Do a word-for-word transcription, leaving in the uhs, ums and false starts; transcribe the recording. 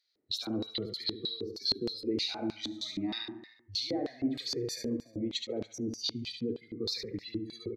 está nas outras pessoas, as pessoas deixaram de sonhar. Diariamente você recebe um convite para desistir de tudo aquilo que você acredita,